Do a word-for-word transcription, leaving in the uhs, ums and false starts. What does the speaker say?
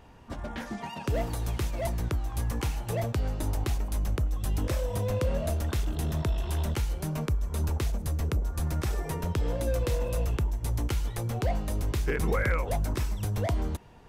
Hit well.